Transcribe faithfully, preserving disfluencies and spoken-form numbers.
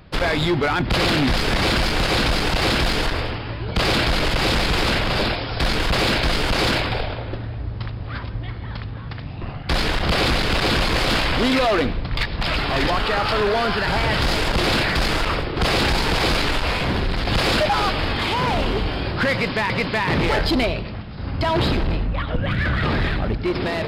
About you, but I'm killing you. Reloading. Oh, watch out for the ones in the hatch. Oh, hey! Cricket, back it back here. What's your name? Don't shoot me. How did this man